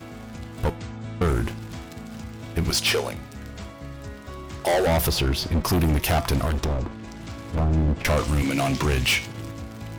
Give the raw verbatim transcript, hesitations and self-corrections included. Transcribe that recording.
Third, it was chilling. All officers, including the captain, are dead, lying in the chart room and on bridge.